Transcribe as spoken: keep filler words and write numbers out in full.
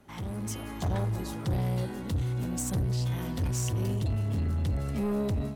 Hands are always red in sunshine asleep. You